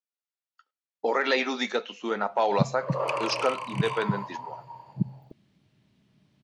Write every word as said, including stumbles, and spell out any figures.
Horrela irudikatu zuen Apaolazak euskal independentismoa.